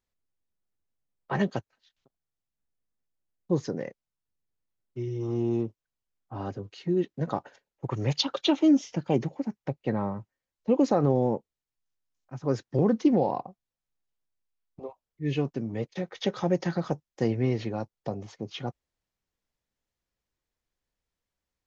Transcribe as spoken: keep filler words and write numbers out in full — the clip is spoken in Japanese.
あ、なんか、そうですよね。ええ、ああ、でも、きゅう、なんか、僕めちゃくちゃフェンス高い。どこだったっけな。それこそあの、あそこです。ボルティモアの球場ってめちゃくちゃ壁高かったイメージがあったんですけど、違っ